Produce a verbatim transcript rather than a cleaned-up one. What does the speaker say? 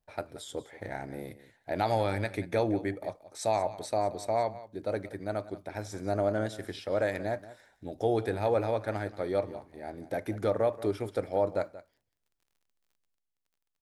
لحد الصبح يعني. اي نعم، هو هناك الجو بيبقى صعب صعب صعب لدرجة ان انا كنت حاسس ان انا وانا ماشي في الشوارع هناك من قوة الهواء، الهواء كان هيطيرنا. يعني انت اكيد جربت وشفت الحوار ده.